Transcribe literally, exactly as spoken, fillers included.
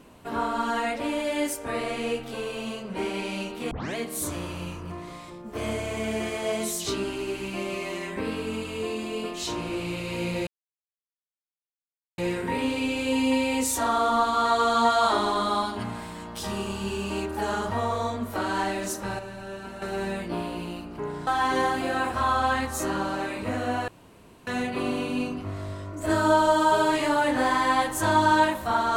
Heart is breaking, make it sing this cheery, cheery song. Keep the home fires burning while your hearts are yearning, though your lads are far.